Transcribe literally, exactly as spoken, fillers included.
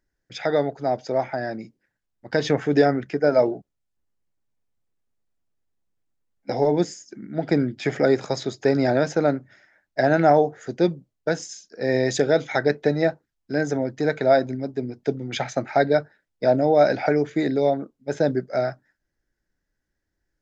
مش حاجة مقنعة بصراحة يعني. ما كانش المفروض يعمل كده. لو لو هو بص، ممكن تشوف له أي تخصص تاني يعني مثلا. يعني أنا أهو في طب، بس آه، شغال في حاجات تانية. لأن زي ما قلت لك العائد المادي من الطب مش أحسن حاجة. يعني هو الحلو فيه اللي هو مثلا بيبقى